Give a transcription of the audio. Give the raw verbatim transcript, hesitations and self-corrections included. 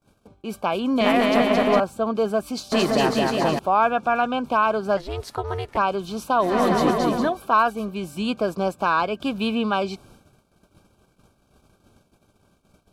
Está inerte a população desassistida. Conforme a parlamentar, os agentes comunitários de saúde não fazem visitas nesta área que vive mais de